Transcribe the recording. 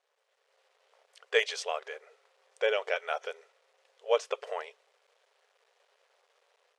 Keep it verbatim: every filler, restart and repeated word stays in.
They just logged in. They don't got nothing. What's the point?